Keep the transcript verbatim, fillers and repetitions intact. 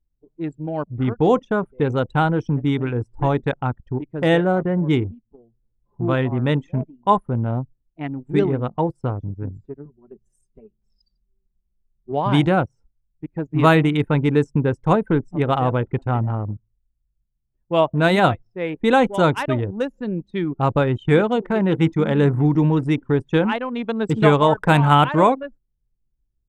Die Botschaft der satanischen Bibel ist heute aktueller denn je, weil die Menschen offener für ihre Aussagen sind. Wie das? Weil die Evangelisten des Teufels ihre Arbeit getan haben. Naja, vielleicht sagst du jetzt, aber ich höre keine rituelle Voodoo-Musik, Christian. Ich höre auch kein Hard Rock.